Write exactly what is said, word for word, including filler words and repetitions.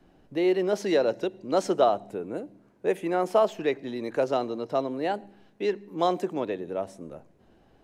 değeri nasıl yaratıp nasıl dağıttığını ve finansal sürekliliğini kazandığını tanımlayan bir mantık modelidir aslında.